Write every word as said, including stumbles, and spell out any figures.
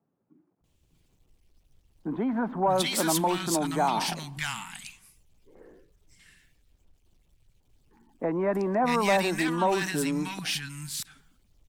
Jesus was Jesus an emotional, was an guy. emotional guy. And yet he never, let, yet he his never emotions let his emotions